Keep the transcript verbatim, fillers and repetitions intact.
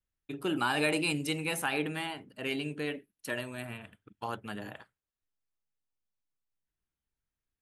बिल्कुल मालगाड़ी के इंजन के साइड में रेलिंग पे चढ़े हुए हैं। बहुत मजा आया।